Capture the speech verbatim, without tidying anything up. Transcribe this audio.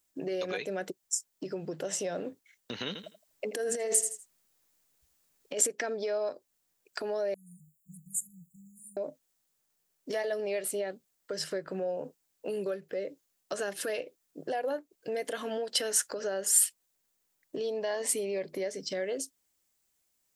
de okay. matemáticas y computación. Uh-huh. Entonces, ese cambio como de... Ya la universidad pues fue como un golpe. O sea, fue... La verdad, me trajo muchas cosas lindas y divertidas y chéveres.